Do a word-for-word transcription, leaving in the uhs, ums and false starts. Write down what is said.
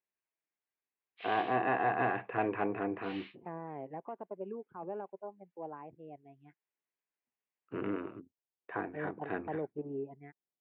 อา ๆ ๆ ๆ ทัน ๆ ๆ ๆ ใช่ แล้วก็จะไปเป็นลูกเขา แล้วเราก็ต้องเป็นตัวร้ายแทน ไรเงี้ย อืม ทันเออ ครับ ต ทันครับ ตลกดีอันเนี้ย